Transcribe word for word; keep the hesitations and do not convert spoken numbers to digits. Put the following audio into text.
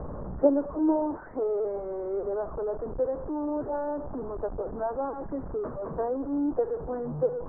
Solo como eh, le bajó la temperatura, fuimos a Cuernavaca, estuvimos ahí, de repente